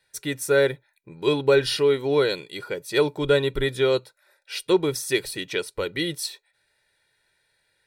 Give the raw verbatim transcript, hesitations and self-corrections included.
царь был большой воин и хотел, куда ни придет, чтобы всех сейчас побить